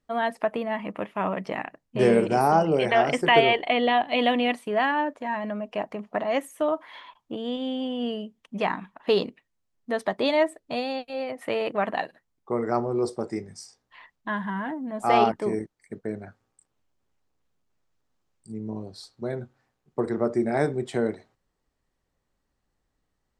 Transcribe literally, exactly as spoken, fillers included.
No más patinaje, por favor, ya. De Eh, verdad, estoy lo en la, dejaste, está en, pero en la, en la universidad, ya no me queda tiempo para eso. Y ya, fin. Los patines eh, se guardaron. colgamos los patines. Ajá, no sé, ¿y Ah, tú? qué, qué pena. Ni modos. Bueno, porque el patinaje es muy chévere.